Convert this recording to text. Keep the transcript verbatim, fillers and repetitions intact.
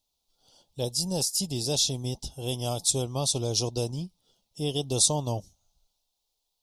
La dynastie des Hachémites régnant actuellement sur la Jordanie hérite de son nom.